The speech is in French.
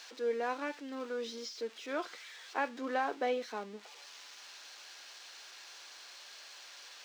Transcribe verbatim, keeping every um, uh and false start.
de l'arachnologiste turc Abdullah Bayram.